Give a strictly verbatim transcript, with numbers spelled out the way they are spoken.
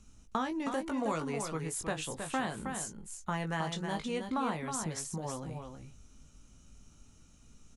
I knew that the Morleys were his special friends. I imagine that he admires Miss Morley.